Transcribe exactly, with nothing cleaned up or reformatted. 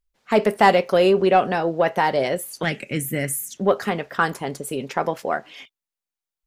hypothetically, we don't know what that is. Like, is this, what kind of content is he in trouble for?